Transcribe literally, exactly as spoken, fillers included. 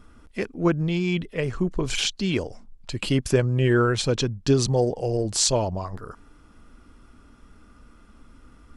It would need a hoop of steel to keep them near such a dismal old sawmonger.